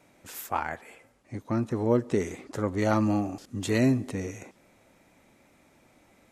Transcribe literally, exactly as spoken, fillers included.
fare. E quante volte troviamo gente